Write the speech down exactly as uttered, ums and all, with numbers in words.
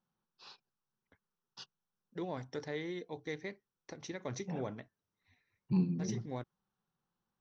Đúng rồi, tôi thấy ô kê phết, thậm chí nó còn trích nguồn đấy. Ừm, Nó đúng rồi. trích nguồn.